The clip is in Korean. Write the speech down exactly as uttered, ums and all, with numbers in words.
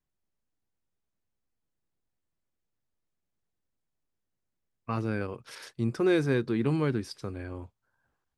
맞아요. 인터넷에도 이런 말도 있었잖아요.